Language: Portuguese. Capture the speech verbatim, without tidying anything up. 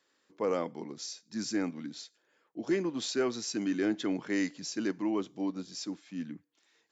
parábolas, dizendo-lhes: o reino dos céus é semelhante a um rei que celebrou as bodas de seu filho,